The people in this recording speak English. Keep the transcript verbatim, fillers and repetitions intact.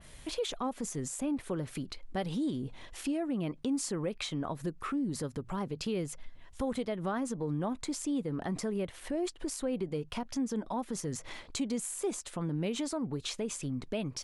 British officers sent for Lafitte, but he, fearing an insurrection of the crews of the privateers, thought it advisable not to see them until he had first persuaded their captains and officers to desist from the measures on which they seemed bent.